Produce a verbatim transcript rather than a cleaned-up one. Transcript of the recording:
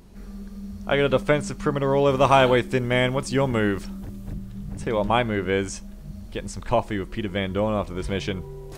I got a defensive perimeter all over the highway, Thin Man. What's your move? I'll tell you what my move is. Getting some coffee with Peter Van Dorn after this mission.